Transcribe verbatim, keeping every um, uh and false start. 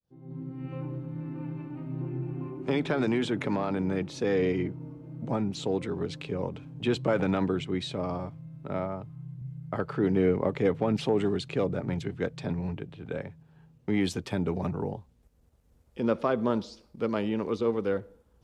Anytime the news would come on and they'd say one soldier was killed, just by the numbers we saw, uh, our crew knew, okay, if one soldier was killed, that means we've got ten wounded today. We use the ten to one rule. In the five months that my unit was over there,